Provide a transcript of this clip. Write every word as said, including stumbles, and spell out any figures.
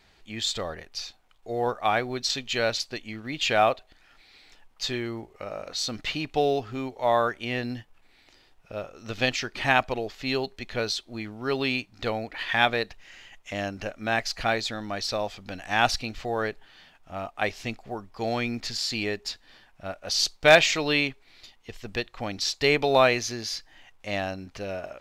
you start it. Or I would suggest that you reach out to uh, some people who are in uh, the venture capital field, because we really don't have it. And uh, Max Keiser and myself have been asking for it. Uh, I think we're going to see it, uh, especially if the Bitcoin stabilizes and uh,